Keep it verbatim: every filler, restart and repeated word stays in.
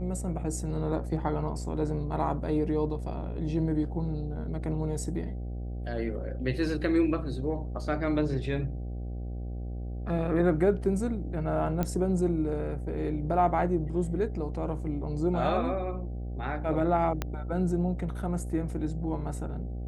مثلا بحس ان انا لا في حاجه ناقصه، لازم العب اي رياضه، فالجيم بيكون مكان مناسب يعني. ايوه، بتنزل كام يوم بقى في الاسبوع؟ اصلا كمان بنزل جيم. آه، ايه ده بجد تنزل؟ انا عن نفسي بنزل، آه، في بلعب عادي بروس بليت لو تعرف اه الانظمه يعني. اه آه، معاك اه. فبلعب بنزل ممكن خمس ايام في الاسبوع مثلا.